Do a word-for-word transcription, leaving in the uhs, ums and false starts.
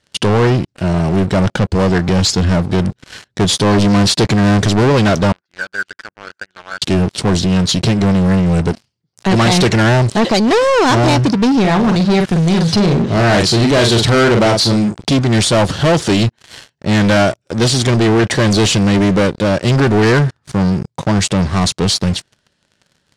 story. Uh, we've got a couple other guests that have good good stories. You mind sticking around? Because we're really not done. Yeah, there's a couple other things I'll ask you towards the end, so you can't go anywhere anyway, but okay. You mind sticking around? Okay, no, I'm um, happy to be here. I want to hear from them, too. All right, so you guys just heard about some keeping yourself healthy, and uh, this is going to be a weird transition maybe, but uh, Ingrid Weir from Cornerstone Hospice, thanks.